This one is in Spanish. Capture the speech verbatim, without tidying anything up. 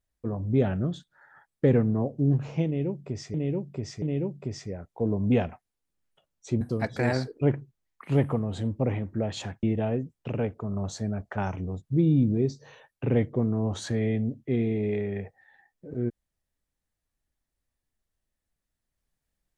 colombianos, pero no un género que sea, género que sea, género que sea colombiano. ¿Sí? Entonces, Acá... re, reconocen, por ejemplo, a Shakira, reconocen a Carlos Vives, reconocen... Eh, eh,